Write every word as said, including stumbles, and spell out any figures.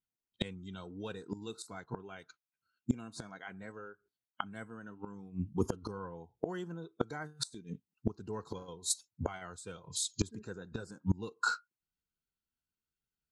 and, you know, what it looks like, or like, you know what I'm saying? Like I never, I'm never in a room with a girl or even a, a guy student with the door closed by ourselves, just because that doesn't look